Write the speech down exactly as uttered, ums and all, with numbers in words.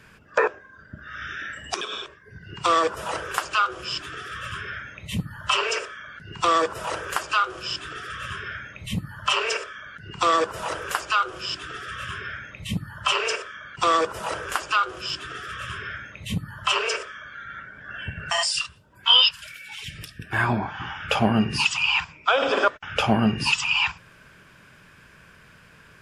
Ow. Torrents. Torrents.